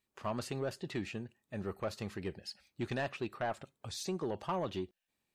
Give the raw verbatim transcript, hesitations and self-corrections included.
promising restitution and requesting forgiveness. You can actually craft a single apology